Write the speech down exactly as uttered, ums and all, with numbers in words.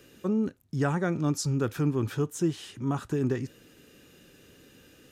Jahrgang neunzehnhundertfünfundvierzig machte in der